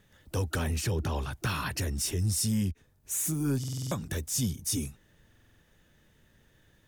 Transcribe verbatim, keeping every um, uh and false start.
都感受到了大战前夕死一样的寂静。